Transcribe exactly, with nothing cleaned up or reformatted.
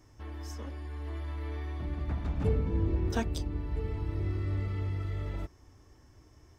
Så. Tack.